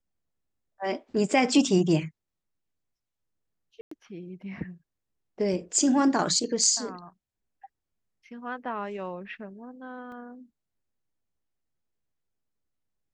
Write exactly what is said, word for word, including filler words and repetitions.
呃，你再具体一点。具体一点，对，秦皇岛是一个市。岛，秦皇岛有什么呢？